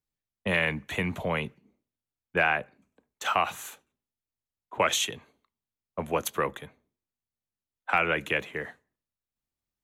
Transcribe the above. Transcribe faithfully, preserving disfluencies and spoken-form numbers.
and pinpoint that tough question of what's broken. How did I get here?